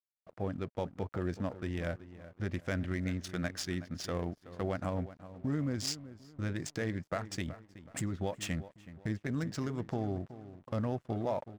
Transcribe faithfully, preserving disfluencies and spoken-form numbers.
point that Bob Booker is not the uh, the defender he needs for next season, so so I went home. Rumours that it's David Batty he was watching. He's been linked to Liverpool an awful lot